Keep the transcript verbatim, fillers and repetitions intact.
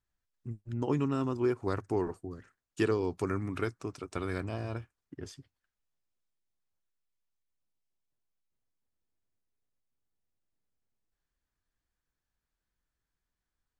No, y no nada más voy a jugar por jugar. Quiero ponerme un reto, tratar de ganar y así.